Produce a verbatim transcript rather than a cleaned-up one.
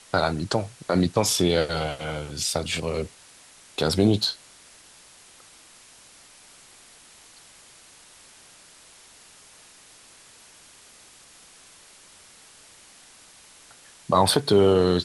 À la mi-temps. La mi-temps, c'est, euh, ça dure euh, quinze minutes. Bah, en fait, euh,